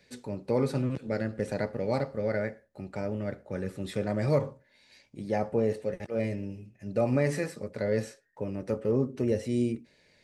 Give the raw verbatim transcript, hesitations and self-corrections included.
con todos los anuncios van a empezar a probar, a probar, a ver con cada uno a ver cuál les funciona mejor. Y ya pues, por ejemplo, en, en dos meses, otra vez con otro producto y así